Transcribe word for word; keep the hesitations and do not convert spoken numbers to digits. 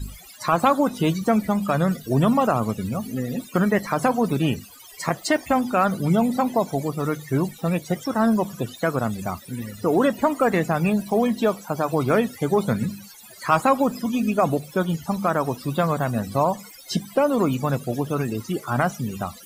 자사고 재지정 평가는 오 년마다 하거든요. 네. 그런데 자사고들이 자체 평가한 운영성과 보고서를 교육청에 제출하는 것부터 시작을 합니다. 네. 올해 평가 대상인 서울지역 자사고 열세 곳은 자사고 주기기가 목적인 평가라고 주장을 하면서 집단으로 이번에 보고서를 내지 않았습니다.